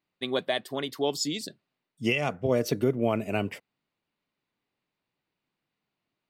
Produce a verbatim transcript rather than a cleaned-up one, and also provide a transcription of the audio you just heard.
with that twenty twelve season. Yeah, boy, it's a good one. And I'm trying